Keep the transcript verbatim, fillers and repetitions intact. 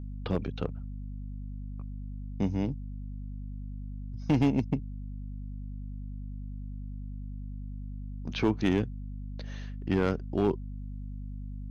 Tabii tabii. Hı hı. Çok iyi. Ya o